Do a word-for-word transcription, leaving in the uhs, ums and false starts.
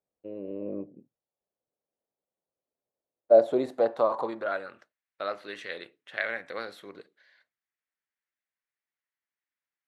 Mhmm Perso rispetto a Kobe Bryant, dall'alto dei cieli. ceh veramente cose assurde.